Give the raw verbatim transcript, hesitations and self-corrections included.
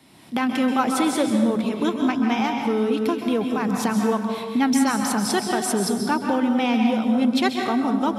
đang kêu gọi xây dựng một hiệp ước mạnh mẽ với các điều khoản ràng buộc nhằm giảm sản xuất và sử dụng các polymer nhựa nguyên chất có nguồn gốc